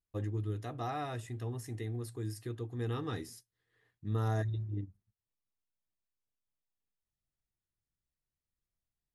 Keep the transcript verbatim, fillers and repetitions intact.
de gordura tá baixo, então, assim, tem algumas coisas que eu tô comendo a mais. Mas,